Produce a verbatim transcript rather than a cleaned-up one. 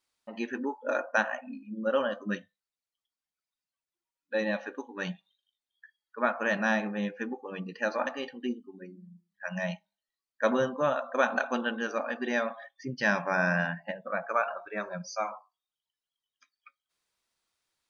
đăng ký Facebook uh, tại blog này của mình. Đây là Facebook của mình. Các bạn có thể like về Facebook của mình để theo dõi cái thông tin của mình hàng ngày. Cảm ơn các bạn đã quan tâm theo dõi video. Xin chào và hẹn gặp lại các bạn ở video ngày hôm sau.